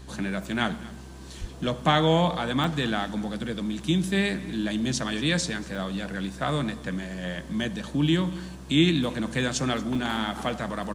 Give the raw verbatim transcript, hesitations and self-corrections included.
generacional. Los pagos, además de la convocatoria de dos mil quince, la inmensa mayoría se han quedado ya realizados en este mes, mes de julio, y lo que nos quedan son algunas faltas por aportar.